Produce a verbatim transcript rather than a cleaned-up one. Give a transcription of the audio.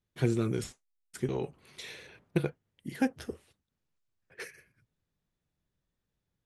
感じなんですけど、なんか意外と